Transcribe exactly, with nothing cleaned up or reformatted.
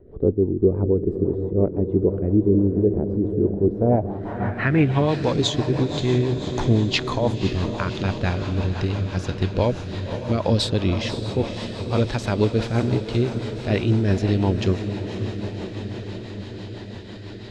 افتاده بود و حوادث بسیار عجیب و غریب و نزول تفسیر سوره کوثر، همه اینها باعث شده بود که کنجکاو بودن اغلب در مورد حضرت باب و آثار ایشون. خب حالا تصور بفرمایید که در این منزل امام جمعه